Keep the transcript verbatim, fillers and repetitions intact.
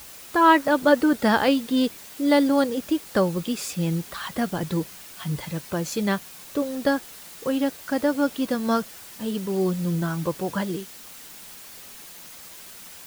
ꯁ꯭ꯇꯥꯔꯠꯑꯞ ꯑꯗꯨꯗ ꯑꯩꯒꯤ ꯂꯂꯣꯟ ꯏꯇꯤꯛ ꯇꯧꯕꯒꯤ ꯁꯦꯟ ꯊꯥꯗꯕ ꯑꯗꯨ ꯍꯟꯊꯔꯛꯄ ꯑꯁꯤꯅ ꯇꯨꯡꯗ ꯑꯣꯏꯔꯛꯀꯗꯕꯒꯤꯗꯃꯛ ꯑꯩꯕꯨ ꯅꯨꯡꯅꯥꯡꯕ ꯄꯣꯛꯍꯜꯂꯤ꯫